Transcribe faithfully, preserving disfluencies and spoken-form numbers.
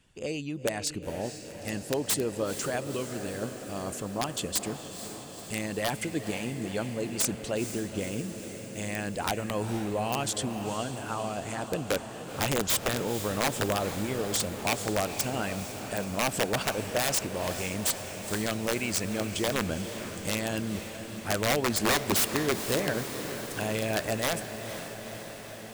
A A U basketball, and folks have uh, traveled over there uh, from Rochester. And after the game, the young ladies had played their game, and I don't know who lost, who won, how it happened, but I have spent over an awful lot of years, an awful lot of time, at an awful lot of basketball games for young ladies and young gentlemen, and I've always loved the spirit there. I, uh, and after